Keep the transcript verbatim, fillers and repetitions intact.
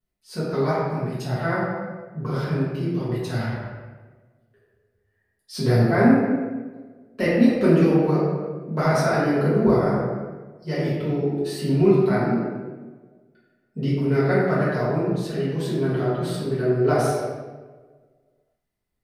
setelah pembicara berhenti berbicara. Sedangkan teknik penjuru bahasaan yang kedua, yaitu simultan, digunakan pada tahun seribu sembilan ratus sembilan belas.